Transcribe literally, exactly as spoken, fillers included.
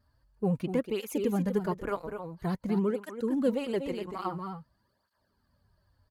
உன்கிட்ட பேசிட்டு வந்ததுக்கு அப்புறம் ராத்திரி முழுக்க தூங்கவே இல்ல தெரியுமா?